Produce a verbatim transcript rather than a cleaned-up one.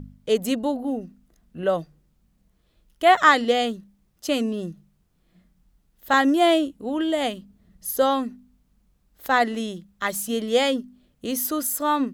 Edibugu lo ke alei cheni famiei ulei som fali asieliei isu som